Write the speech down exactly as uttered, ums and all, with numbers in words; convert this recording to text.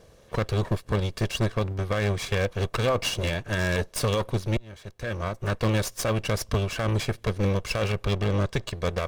Układ ruchów politycznych odbywają się rokrocznie, co roku zmienia się temat, natomiast cały czas poruszamy się w pewnym obszarze problematyki badawczej.